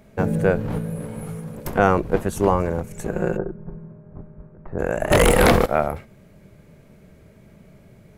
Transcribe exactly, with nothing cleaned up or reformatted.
enough to, um, if it's long enough to, to you know, uh,